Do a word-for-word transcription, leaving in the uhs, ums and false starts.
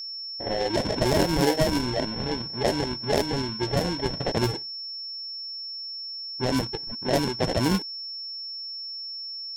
آه لما خلاه ان هو يعني يعمل يعمل ديزاين بالتقاليد، يعمل يعمل تصاميم